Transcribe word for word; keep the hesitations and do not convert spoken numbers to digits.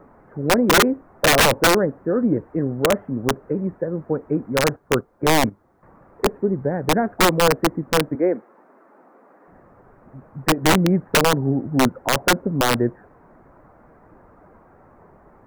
twenty-eighth, uh, they're ranked thirtieth in rushing with eighty-seven point eight yards per game. It's pretty bad. They're not scoring more than fifty points a game. They, they need someone who, who is offensive minded,